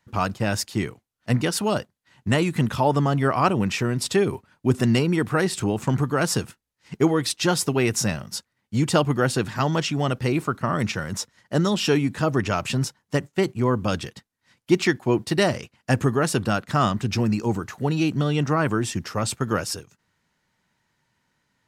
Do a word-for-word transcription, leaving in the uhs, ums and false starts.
Podcast Queue. And guess what? Now you can call them on your auto insurance too with the Name Your Price tool from Progressive. It works just the way it sounds. You tell Progressive how much you want to pay for car insurance, and they'll show you coverage options that fit your budget. Get your quote today at Progressive dot com to join the over twenty-eight million drivers who trust Progressive.